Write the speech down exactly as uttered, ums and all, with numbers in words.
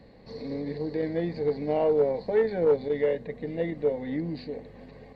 Ну, людей не знало, хай же зажигайте, таки не йдово, юшо.